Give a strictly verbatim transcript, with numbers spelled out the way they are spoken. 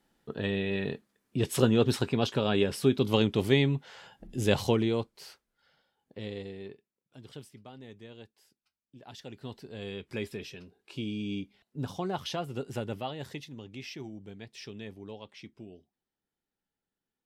יצרניות משחקים אשכרה יעשו איתו דברים טובים, זה יכול להיות, אני חושב סיבה נהדרת אשכרה לקנות פלייסטיישן, כי נכון לעכשיו זה, זה הדבר היחיד שאני מרגיש שהוא באמת שונה והוא לא רק שיפור.